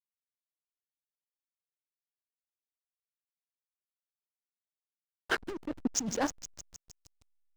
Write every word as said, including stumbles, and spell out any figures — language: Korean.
진짜?